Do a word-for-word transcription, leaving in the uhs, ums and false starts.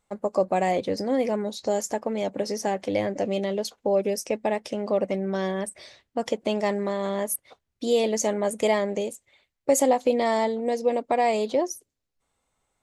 tampoco para ellos, ¿no? Digamos, toda esta comida procesada que le dan también a los pollos, que para que engorden más o que tengan más piel o sean más grandes, pues a la final no es bueno para ellos